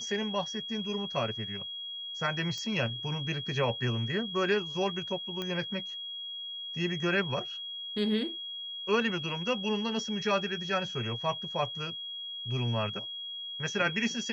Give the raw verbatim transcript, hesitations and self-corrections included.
senin bahsettiğin durumu tarif ediyor. Sen demişsin ya bunu birlikte cevaplayalım diye. Böyle zor bir topluluğu yönetmek diye bir görev var. Hı hı. Öyle bir durumda bununla nasıl mücadele edeceğini söylüyor. Farklı farklı durumlarda. Mesela birisi